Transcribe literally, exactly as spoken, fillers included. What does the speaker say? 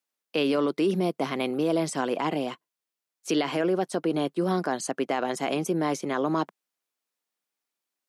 Ei ollut ihme, että hänen mielensä oli äreä, sillä he olivat sopineet Juhan kanssa pitävänsä ensimmäisinä loma